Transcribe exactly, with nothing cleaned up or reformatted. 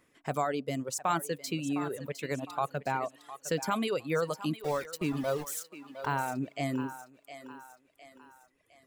have already been responsive to you and what you're going to talk about. So tell me what you're looking forward to most, um, and